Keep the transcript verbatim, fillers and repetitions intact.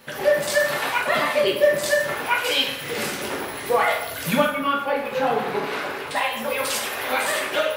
Right, you won't be my favourite child. That is what you're...